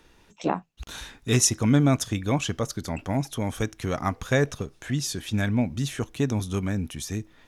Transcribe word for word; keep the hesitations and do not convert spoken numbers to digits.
Là. Et c'est quand même intriguant, je sais pas ce que tu en penses, toi, en fait, qu'un prêtre puisse finalement bifurquer dans ce domaine, tu sais,